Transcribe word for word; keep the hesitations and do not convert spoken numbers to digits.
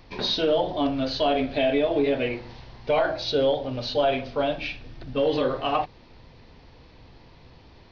sill on the sliding patio. We have a dark sill on the sliding French. Those are op